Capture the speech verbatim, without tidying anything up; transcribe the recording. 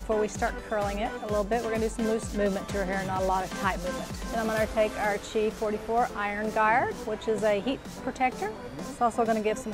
Before we start curling it a little bit, we're going to do some loose movement to her hair, not a lot of tight movement. Then I'm going to take our Chi forty-four Iron Guard, which is a heat protector. It's also going to give some